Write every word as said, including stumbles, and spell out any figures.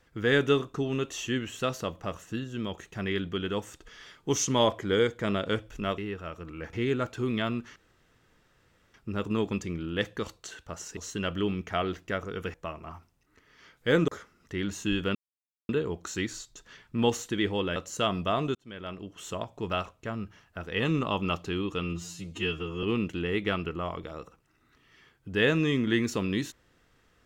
Väderkornet tjusas av parfym och kanelbulledoft och smaklökarna öppnar hela tungan när någonting läckert passerar sina blomkalkar över läpparna. Ändå, till syvende och sist, måste vi hålla att sambandet mellan orsak och verkan är en av naturens grundläggande lagar. Den yngling som nyss